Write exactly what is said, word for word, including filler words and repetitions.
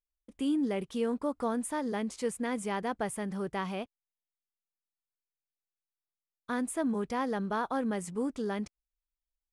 तीन लड़कियों को कौन सा लंच चूसना ज़्यादा पसंद होता है? आंसर मोटा, लंबा और मजबूत लंच।